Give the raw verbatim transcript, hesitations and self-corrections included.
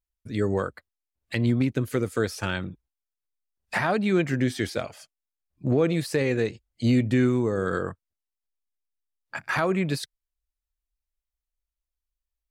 your work and you meet them for the first time, how do you introduce yourself? What do you say that you do, or how do you describe